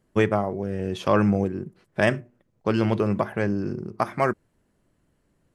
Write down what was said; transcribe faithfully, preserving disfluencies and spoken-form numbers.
نويبع وشرم وال... فاهم، كل مدن البحر الأحمر